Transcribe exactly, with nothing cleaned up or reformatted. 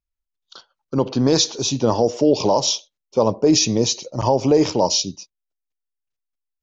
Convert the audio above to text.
Een optimist ziet een halfvol glas, terwijl een pessimist een half leeg glas ziet.